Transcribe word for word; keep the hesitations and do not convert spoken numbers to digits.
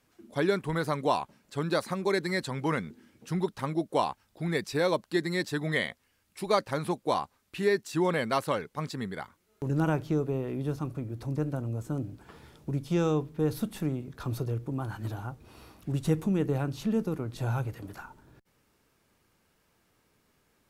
관련 도매상과 전자상거래 등의 정보는 중국 당국과 국내 제약업계 등에 제공해 추가 단속과 피해 지원에 나설 방침입니다. 우리나라 기업의 위조 상품이 유통된다는 것은 우리 기업의 수출이 감소될 뿐만 아니라 우리 제품에 대한 신뢰도를 저하하게 됩니다.